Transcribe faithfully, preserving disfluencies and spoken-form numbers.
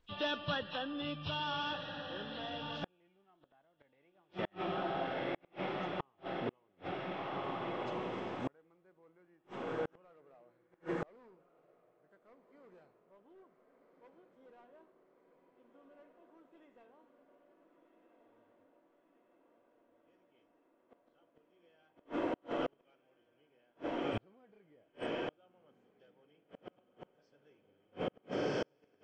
पतन का नीलू नाम बता रहे हो डेरी गांव से बड़े मंदे बोल रहे हो जी थोड़ा घबराओ बाबू बेटा कब क्यों हो गया बाबू बाबू फिर आ गया किंतु मेरा तो खुल से नहीं जाएगा सब खुल ही गया दुकान मोड़ी सुनी गया जुमा डर गया मजा मत क्या कोनी सदा ही